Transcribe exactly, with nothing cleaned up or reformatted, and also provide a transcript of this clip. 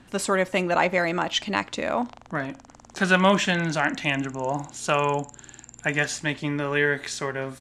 the sort of thing that I very much connect to. Right. Because emotions aren't tangible. So I guess making the lyrics sort of